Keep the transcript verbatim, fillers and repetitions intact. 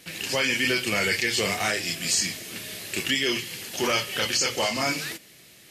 Tufanye vile tunaelekezwa na I E B C. Tupige kura kabisa kwa amani.